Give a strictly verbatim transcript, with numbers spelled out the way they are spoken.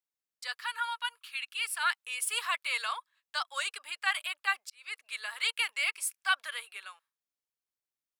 जखन हम अपन खिड़कीसँ एसी हटेलहुँ तऽ ओहिक भीतर एकटा जीवित गिलहरीकेँ देखि स्तब्ध रहि गेलहुँ।